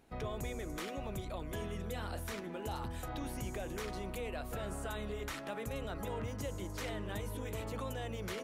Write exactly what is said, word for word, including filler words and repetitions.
တော်မင်းမင်းကိုမမီအောင်မြည်လီသမျှအစင်တွေမလားသူစီကလိုချင်ခဲ့တာဖန်ဆိုင်လေးဒါပေမဲ့ငါမျောလင်းချက်တွေကြံနိုင်ဆွေချစ်ကုန်တဲ့နေ